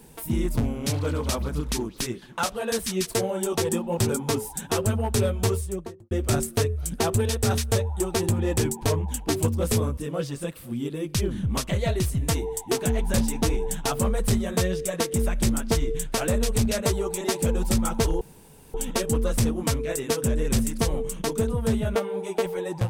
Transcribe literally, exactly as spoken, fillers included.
Citron, on connaît après tout côté. Après le citron, yo que des pamplemousse. Après pamplemousse, yo que des pastèques. Après les pastèques, yo que nous les deux pommes. Pour votre santé, mangez cinq fruits et légumes. Manquez y aller ciné, yo qu'à exagérer. Avant mettre y en lèche, gardez qui ça qui matché. Fallait nous qui garder yo que des cœurs de tout macro. Et pourtant c'est vous même gardez, nous gardez le citron. Ou que trouver y'en homme qui fait les deux.